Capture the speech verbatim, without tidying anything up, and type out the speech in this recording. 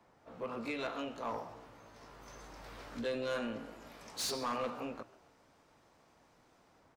pergilah engkau dengan semangat engkau